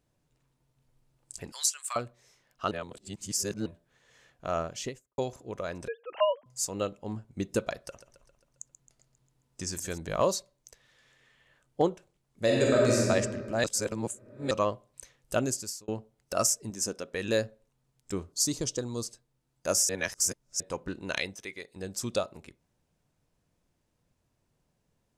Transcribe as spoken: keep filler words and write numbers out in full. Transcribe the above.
In unserem Fall handelt es sich um diese äh, Chefkoch oder ein Restaurant, sondern um Mitarbeiter. Diese führen wir aus. Und wenn wir bei diesem Beispiel bleiben, dann ist es so, dass in dieser Tabelle du sicherstellen musst, dass es keine doppelten Einträge in den Zutaten gibt.